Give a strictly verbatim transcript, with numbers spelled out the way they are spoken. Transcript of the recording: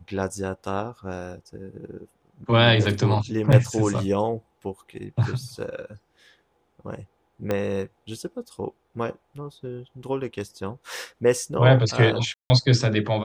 gladiateurs, euh, Ouais, exactement. les Ouais, mettre c'est au ça. lion pour qu'ils puissent... euh, ouais. Mais je sais pas trop. Ouais, non, c'est une drôle de question. Mais Ouais, sinon, parce que euh, je pense que ça dépend